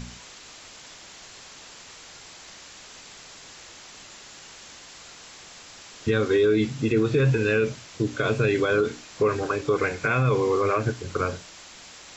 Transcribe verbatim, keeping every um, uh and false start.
Ya veo, ¿y, y te gustaría tener tu casa igual por el momento rentada o la vas a comprar?